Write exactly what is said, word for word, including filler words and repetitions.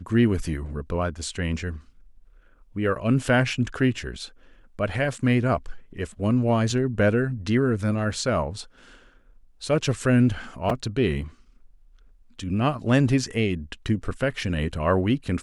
"Agree with you," replied the stranger. "We are unfashioned creatures, but half made up, if one wiser, better, dearer than ourselves. Such a friend ought to be. Do not lend his aid to perfectionate our weak and